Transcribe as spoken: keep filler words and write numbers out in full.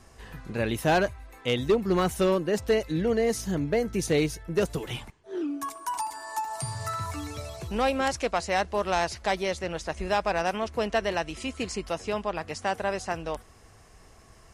realizar el de un plumazo de este lunes veintiséis de octubre. No hay más que pasear por las calles de nuestra ciudad para darnos cuenta de la difícil situación por la que está atravesando